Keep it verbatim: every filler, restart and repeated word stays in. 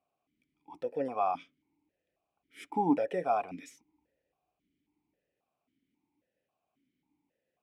男には不幸だけがあるんです。